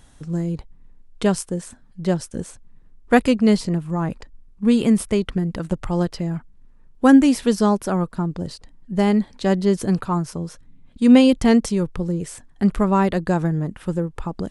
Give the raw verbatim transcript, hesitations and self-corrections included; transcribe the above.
laid. Justice, justice, recognition of right, reinstatement of the proletaire. When these results are accomplished, then, judges and consuls, you may attend to your police and provide a government for the Republic.